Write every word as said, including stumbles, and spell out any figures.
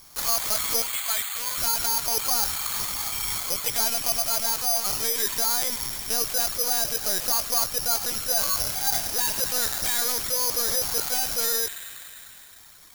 Takot ay nanakaw pa. Muntika ng pamakanakaw ang later time. Nails after Lassiter. Top rocket nothing set. Lassiter barrels over, hits the center.